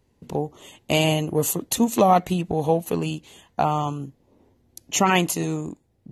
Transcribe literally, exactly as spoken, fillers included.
people, and we're two flawed people, hopefully um, trying to